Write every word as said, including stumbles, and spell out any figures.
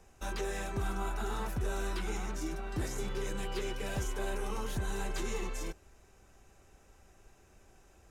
Молодая мама авто летит, на стекле наклейка «Осторожно, дети».